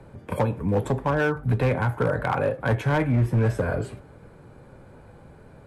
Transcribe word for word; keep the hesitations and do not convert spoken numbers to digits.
point multiplier the day after I got it. I tried using this as